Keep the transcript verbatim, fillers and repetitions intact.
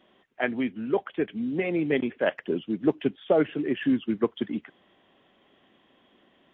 And we've looked at many, many factors. We've looked at social issues. We've looked at economic.